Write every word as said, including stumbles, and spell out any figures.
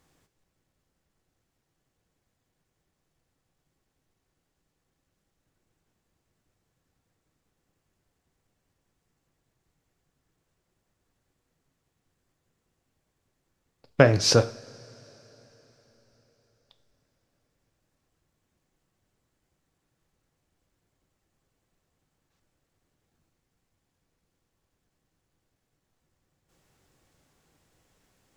Pensa.